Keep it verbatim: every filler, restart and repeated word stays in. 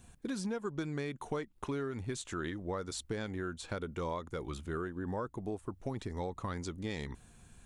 It has never been made quite clear in history why the Spaniards had a dog that was very remarkable for pointing all kinds of game.